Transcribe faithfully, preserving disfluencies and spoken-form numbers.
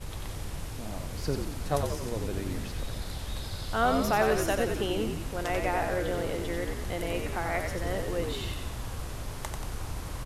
So tell us a little bit of your story. Um, so I was seventeen when I got originally injured in a car accident, which